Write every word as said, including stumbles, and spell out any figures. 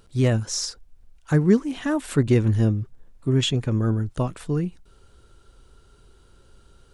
Yes, I really have forgiven him, Grushenka murmured thoughtfully.